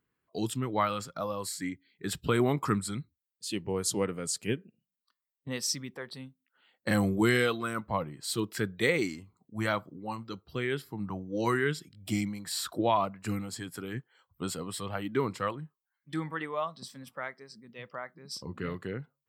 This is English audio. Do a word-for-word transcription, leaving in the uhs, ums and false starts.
Ultimate Wireless L L C. It's Play One Crimson. It's your boy Sweater Vest Kid. And it's C B thirteen. And we're LAN Party. So today we have one of the players from the Warriors Gaming Squad join us here today for this episode. How you doing, Charlie? Doing pretty well. Just finished practice. A good day of practice. Okay, okay.